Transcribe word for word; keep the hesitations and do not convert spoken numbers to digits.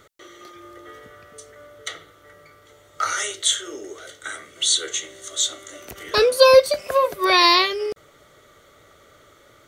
I too am searching for something. I'm searching for friends.